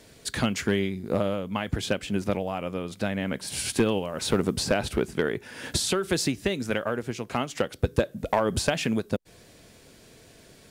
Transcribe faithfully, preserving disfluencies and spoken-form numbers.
country, uh, my perception is that a lot of those dynamics still are sort of obsessed with very surfacey things that are artificial constructs, but that our obsession with them